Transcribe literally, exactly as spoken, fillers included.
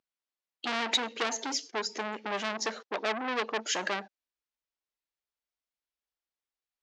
inaczej piaski z pustyń leżących po obu jego brzegach.